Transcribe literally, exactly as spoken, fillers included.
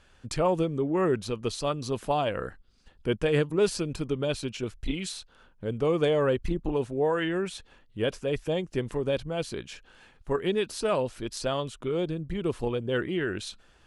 Tell them the words of the sons of fire, that they have listened to the message of peace, and though they are a people of warriors, yet they thanked him for that message, for in itself it sounds good and beautiful in their ears.